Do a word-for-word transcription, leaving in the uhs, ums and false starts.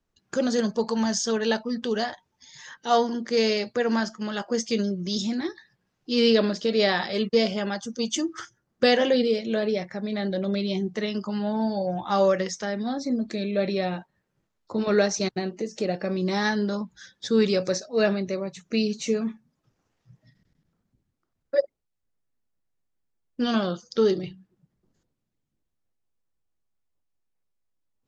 conocer un poco más sobre la cultura, aunque, pero más como la cuestión indígena, y digamos que haría el viaje a Machu Picchu, pero lo iría, lo haría caminando, no me iría en tren como ahora está de moda, sino que lo haría como lo hacían antes, que era caminando, subiría pues obviamente a Machu Picchu. No, no, tú dime.